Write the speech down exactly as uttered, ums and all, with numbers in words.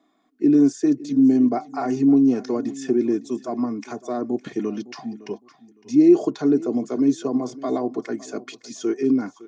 e leng se timmeng baahi monyetla wa ditshebeletso tsa mantlha tsa bophelo le thuto. D A e kgothaletsa motsamaisi wa masepala ho potlakisa phetiso ena